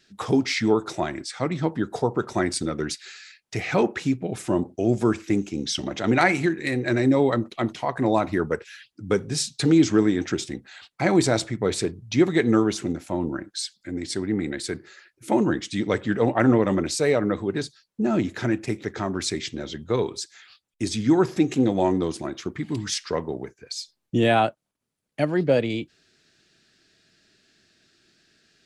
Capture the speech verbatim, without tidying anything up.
coach your clients? How do you help your corporate clients and others to help people from overthinking so much? I mean, I hear, and, and I know I'm I'm talking a lot here, but but this to me is really interesting. I always ask people, I said, do you ever get nervous when the phone rings? And they say, what do you mean? I said, the phone rings. Do you like, you don't, I don't know what I'm going to say. I don't know who it is. No, you kind of take the conversation as it goes. Is your thinking along those lines for people who struggle with this? Yeah, everybody